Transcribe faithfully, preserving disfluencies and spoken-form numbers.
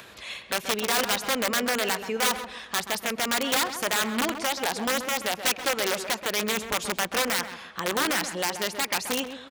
Recibirá el bastón de mando de la ciudad. Hasta Santa María serán muchas las muestras de afecto de los cacereños por su patrona. Algunas las destaca así